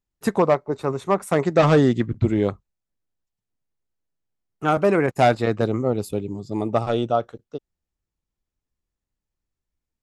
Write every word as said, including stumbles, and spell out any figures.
Tik odaklı çalışmak sanki daha iyi gibi duruyor. Ya ben öyle tercih ederim. Öyle söyleyeyim o zaman. Daha iyi, daha kötü değil.